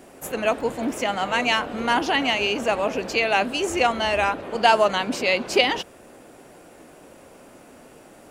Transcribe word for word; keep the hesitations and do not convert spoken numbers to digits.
W tym roku funkcjonowania marzenia jej założyciela, wizjonera udało nam się ciężko.